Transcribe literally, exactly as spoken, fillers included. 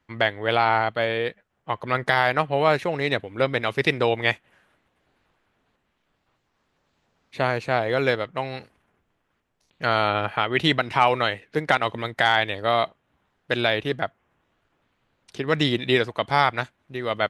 แบ่งเวลาไปออกกำลังกายเนาะเพราะว่าช่วงนี้เนี่ยผมเริ่มเป็นออฟฟิศซินโดรมไงใช่ใช่ก็เลยแบบต้องเอ่อหาวิธีบรรเทาหน่อยซึ่งการออกกำลังกายเนี่ยก็เป็นอะไรที่แบบคิดว่าดีดีต่อสุขภาพนะดีกว่าแบบ